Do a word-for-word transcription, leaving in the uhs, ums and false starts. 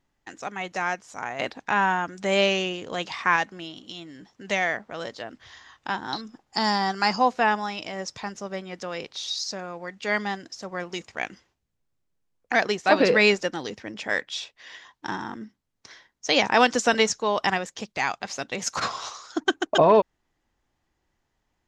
on my dad's side, um, they like had me in their religion. Um, and my whole family is Pennsylvania Deutsch, so we're German, so we're Lutheran. Or at least I was Okay. raised in the Lutheran church. Um, so yeah, I went to Sunday school and I was kicked out of Sunday school. Oh,